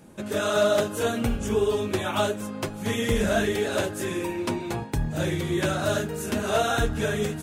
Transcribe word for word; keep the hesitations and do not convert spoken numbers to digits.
جمعت في هيئة هيأتها كي